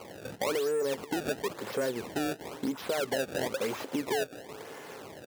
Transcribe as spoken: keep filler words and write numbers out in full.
On the rear, that speaker sits to try to see. Each side does have a speaker.